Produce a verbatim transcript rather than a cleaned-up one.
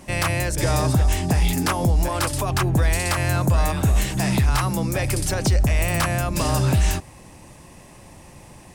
hands go. Hey, no one wanna fuck with Rambo. Hey, I'ma make him touch your ammo.